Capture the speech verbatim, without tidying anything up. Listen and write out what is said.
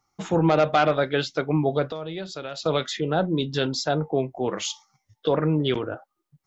formarà part d'aquesta convocatòria serà seleccionat mitjançant concurs, torn lliure.